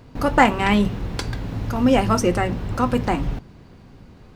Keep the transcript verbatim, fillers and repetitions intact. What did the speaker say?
ก็แต่งไงก็ไม่อยากให้เขาเสียใจก็ไปแต่ง